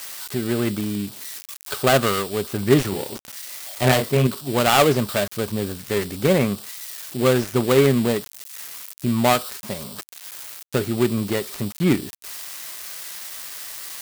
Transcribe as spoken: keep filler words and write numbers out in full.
to really be clever with the visuals. And I think what I was impressed with near the very beginning was the way in which he marked things so he wouldn't get confused.